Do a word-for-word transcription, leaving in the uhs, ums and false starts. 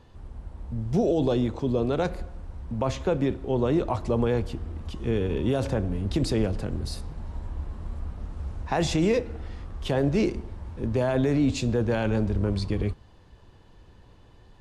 bu olayı kullanarak başka bir olayı aklamaya e, yeltenmeyin. Kimse yeltenmesin. Her şeyi kendi değerleri içinde değerlendirmemiz gerek.